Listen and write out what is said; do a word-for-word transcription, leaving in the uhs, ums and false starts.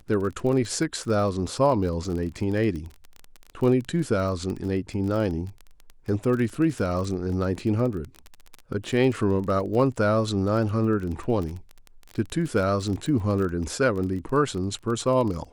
There were twenty-six thousand sawmills in eighteen eighty, twenty-two thousand in eighteen ninety, and thirty-three thousand in nineteen hundred, a change from about one thousand nine hundred twenty to two thousand two hundred seventy persons per sawmill.